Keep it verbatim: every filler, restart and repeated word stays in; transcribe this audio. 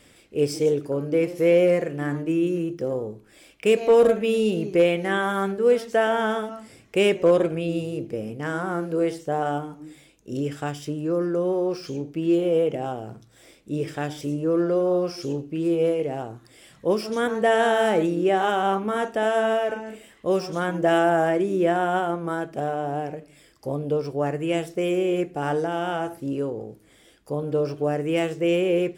Es el conde Fernandito, que por mí penando está, que por mí penando está. Hija, si yo lo supiera, hija, si yo lo supiera, os mandaría a matar, os mandaría a matar, con dos guardias de palacio, con dos guardias de